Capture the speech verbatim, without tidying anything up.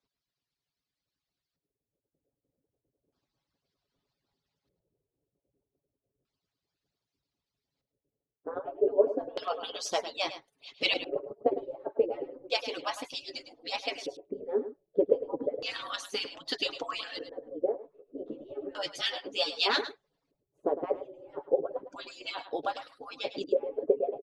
No, no lo sabía, pero yo me gustaría pegar un viaje. Lo que pasa es que yo tengo un viaje a Argentina que tengo planeado hace mucho tiempo. Voy a ver una amiga y quería aprovechar de allá, sacar idea o para las poleras o para las joyas y traer materiales